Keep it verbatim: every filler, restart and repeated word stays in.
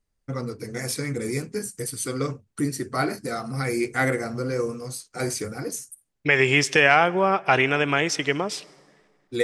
Cuando tengas esos ingredientes, esos son los principales, ya vamos a ir agregándole unos adicionales. Me dijiste agua, harina de maíz y qué más.